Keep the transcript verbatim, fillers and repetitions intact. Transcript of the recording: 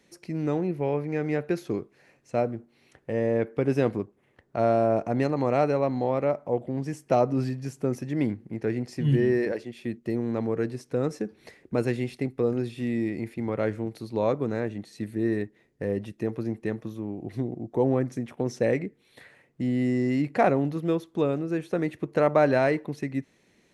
que não envolvem a minha pessoa, sabe? É, por exemplo, a, a minha namorada, ela mora alguns estados de distância de mim. Então a gente se Uhum. vê, a gente tem um namoro à distância, mas a gente tem planos de, enfim, morar juntos logo, né? A gente se vê, é, de tempos em tempos o, o, o quão antes a gente consegue. E, e, cara, um dos meus planos é justamente, tipo, trabalhar e conseguir